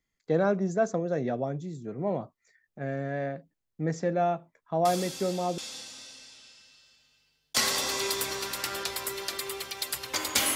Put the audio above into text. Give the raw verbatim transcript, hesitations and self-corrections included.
Genel dizilersem o yüzden yabancı izliyorum ama e, mesela How I Met Your Mother